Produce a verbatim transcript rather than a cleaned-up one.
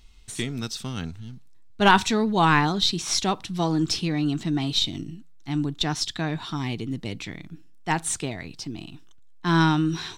game, that's fine. Yep. But after a while, she stopped volunteering information and would just go hide in the bedroom. That's scary to me. Um,